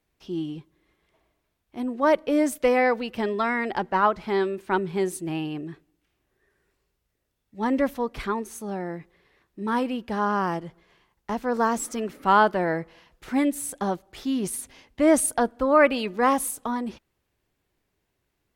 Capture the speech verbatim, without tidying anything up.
He. And what is there we can learn about him from his name? Wonderful Counselor, Mighty God, Everlasting Father, Prince of Peace. This authority rests on him.